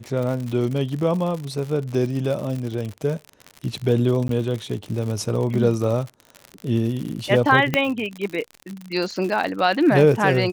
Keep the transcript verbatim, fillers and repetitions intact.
Tekrar hani dövme gibi ama bu sefer deriyle aynı renkte. Hiç belli olmayacak şekilde mesela o biraz daha e, şey Ya ten yapabilir. rengi gibi diyorsun galiba değil mi? Evet Ten evet rengi